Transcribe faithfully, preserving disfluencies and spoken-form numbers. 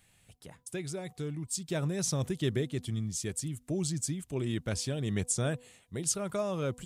C'est exact. L'outil Carnet Santé Québec est une initiative positive pour les patients et les médecins, mais il serait encore plus